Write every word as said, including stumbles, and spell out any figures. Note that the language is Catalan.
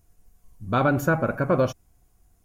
Va avançar per Capadòcia.